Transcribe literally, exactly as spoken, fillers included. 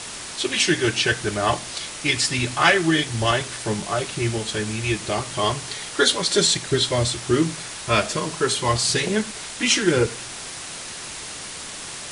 So be sure to go check them out. It's the iRig mic from I K multimedia dot com. Chris Voss tested, Chris Voss approved. Uh, tell him Chris Voss sent you. Be sure to